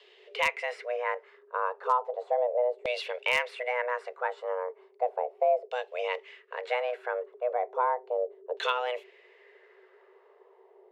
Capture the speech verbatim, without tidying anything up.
Texas, we had uh, Call to Discernment Ministries from Amsterdam ask a question on our Good Fight Facebook. We had uh, Jenny from Newbury Park and uh, Colin